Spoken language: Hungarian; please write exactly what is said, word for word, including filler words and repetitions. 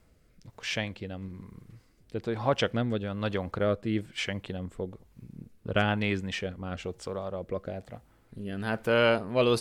akkor senki nem... Tehát, hogy ha csak nem vagy olyan nagyon kreatív, senki nem fog ránézni se másodszor arra a plakátra. Igen, hát valószínűleg